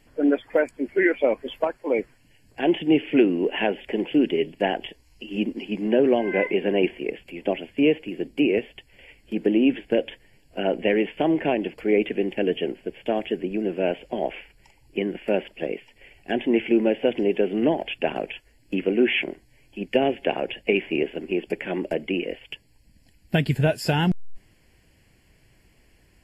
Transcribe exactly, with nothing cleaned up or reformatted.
in this question to yourself, respectfully. Antony Flew has concluded that he, he no longer is an atheist. He's not a theist, he's a deist. He believes that uh, there is some kind of creative intelligence that started the universe off in the first place. Antony Flew most certainly does not doubt evolution. He does doubt atheism. He has become a deist. Thank you for that, Sam.